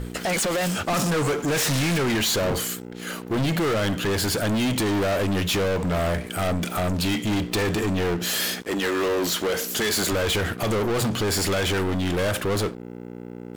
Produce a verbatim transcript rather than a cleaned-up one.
Thanks, Robin. Oh, no, but listen, you know yourself. When you go around places, and you do that in your job now, and and you, you did in your in your roles with Places Leisure, although it wasn't Places Leisure when you left, was it?